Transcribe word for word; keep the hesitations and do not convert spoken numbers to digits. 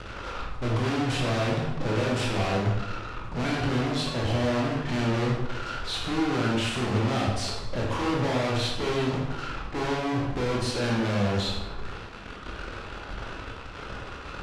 a green slide, a red slide, lanterns, a horn, hammer, screw wrench for the nuts, a crowbar, spade, broom, bolts, and nails.